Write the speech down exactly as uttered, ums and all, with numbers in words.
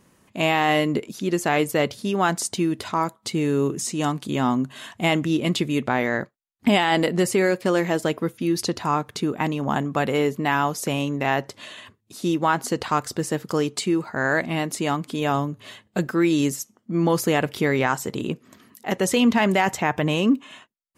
And he decides that he wants to talk to Seong-kyung and be interviewed by her. And the serial killer has like refused to talk to anyone, but is now saying that he wants to talk specifically to her, and Seong-kyung agrees, mostly out of curiosity. At the same time that's happening,